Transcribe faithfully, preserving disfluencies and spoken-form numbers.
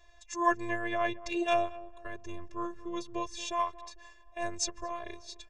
Extraordinary idea, cried the Emperor, who was both shocked and surprised.